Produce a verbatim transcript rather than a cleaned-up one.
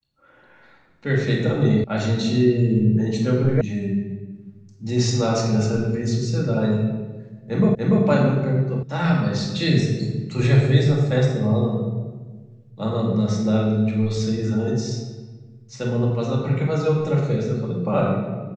Perfeitamente. A gente, a gente tem a obrigação de, de ensinar as crianças a viver em sociedade. E meu, e meu pai mesmo perguntou, tá, mas Tis, tu já fez a festa lá, no- lá na, na cidade de vocês antes, semana passada, por que fazer outra festa? Eu falei, pai.